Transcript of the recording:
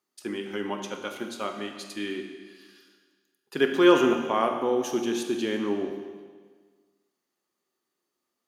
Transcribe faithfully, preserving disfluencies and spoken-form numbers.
estimate how much a difference that makes to to the players on the park, but also just the general